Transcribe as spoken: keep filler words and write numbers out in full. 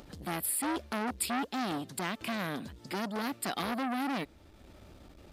That's C O T A dot com. Good luck to all the runners.